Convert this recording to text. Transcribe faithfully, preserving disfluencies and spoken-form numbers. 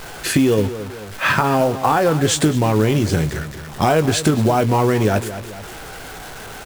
feel how I understood Ma Rainey's anger. I understood why Ma Rainey, I